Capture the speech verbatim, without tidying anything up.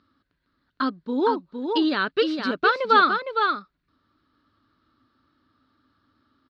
అబ్బో, ఈ యాపిల్స్ జపానువా?